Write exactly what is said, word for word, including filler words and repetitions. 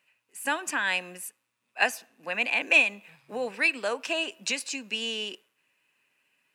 sometimes us women and men will relocate just to be